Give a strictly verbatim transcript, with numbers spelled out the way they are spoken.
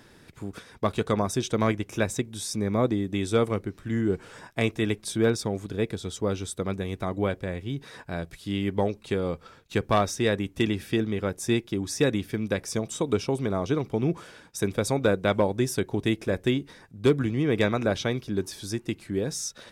Bon, qui a commencé justement avec des classiques du cinéma, des, des œuvres un peu plus euh, intellectuelles, si on voudrait, que ce soit justement Le Dernier Tango à Paris, euh, puis qui est bon, qui a, qui a passé à des téléfilms érotiques et aussi à des films d'action, toutes sortes de choses mélangées. Donc pour nous, c'est une façon d'a- d'aborder ce côté éclaté de Blue Nuit, mais également de la chaîne qui l'a diffusé T Q S.